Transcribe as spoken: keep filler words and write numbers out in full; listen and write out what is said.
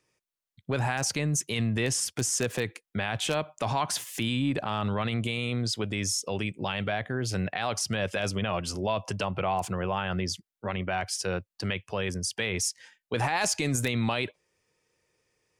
with Haskins in this specific matchup. The Hawks feed on running games with these elite linebackers, and Alex Smith, as we know, just love to dump it off and rely on these running backs to to make plays in space. With Haskins, they might